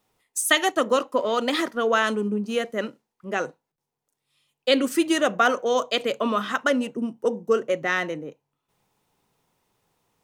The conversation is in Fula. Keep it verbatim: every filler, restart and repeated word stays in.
sagata gorko o neharta wandu ndu jiyaten ngal e ndu fijira bal o ete omo haɓani ɗum ɓoggol e dande nde